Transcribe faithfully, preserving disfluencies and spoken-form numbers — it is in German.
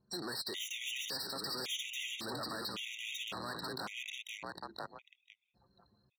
möchte der Flottere Mitarbeiter Mitarbeiter